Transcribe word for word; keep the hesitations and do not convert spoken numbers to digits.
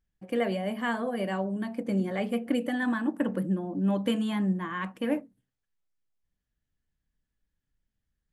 que le había dejado era una que tenía la hija escrita en la mano, pero pues no, no tenía nada que ver.